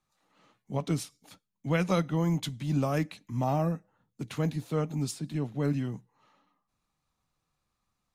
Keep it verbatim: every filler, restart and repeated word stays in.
What is weather going to be like Mar the twenty-third in the city of value?